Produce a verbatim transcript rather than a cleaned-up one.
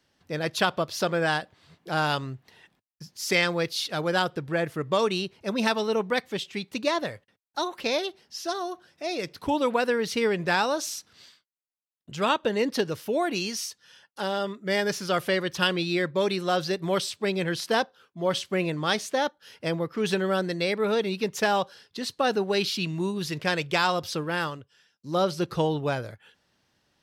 and I chop up some of that um, sandwich uh, without the bread for Bodhi, and we have a little breakfast treat together. Okay, so, hey, it's cooler weather is here in Dallas, dropping into the forties. Um, man, this is our favorite time of year. Bodhi loves it. More spring in her step, more spring in my step. And we're cruising around the neighborhood, and you can tell just by the way she moves and kind of gallops around, loves the cold weather.